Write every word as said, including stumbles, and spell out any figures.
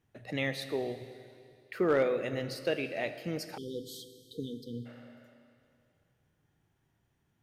at Panare School, Truro, and then studied at King's College, Toowoomba.